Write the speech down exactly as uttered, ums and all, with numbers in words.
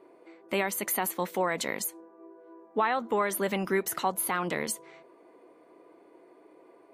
They are successful foragers. Wild boars live in groups called sounders.